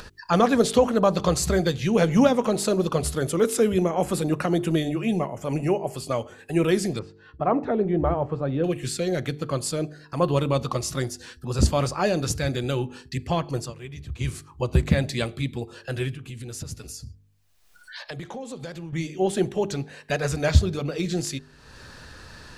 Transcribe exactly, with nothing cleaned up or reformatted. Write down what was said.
I'm not even talking about the constraint that you have. You have a concern with the constraint. So let's say we're in my office and you're coming to me and you're in my office, I'm in your office now, and you're raising this. But I'm telling you in my office, I hear what you're saying, I get the concern. I'm not worried about the constraints, because as far as I understand and know, departments are ready to give what they can to young people and ready to give in assistance. And because of that, it will be also important that as a national development agency,